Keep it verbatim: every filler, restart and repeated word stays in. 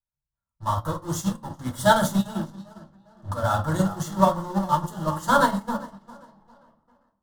म्हाका कशी अपेक्षा नाशिल्ली, घरा कडेन कशी वागणूक आमच्या लक्षांत आयली ना.